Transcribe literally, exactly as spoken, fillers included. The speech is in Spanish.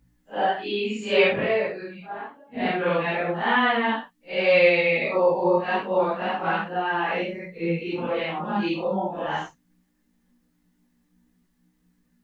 Y siempre, por ejemplo, una carbonara, eh, o, o otra, otra pasta, este, tipo, lo llamamos aquí como corazón.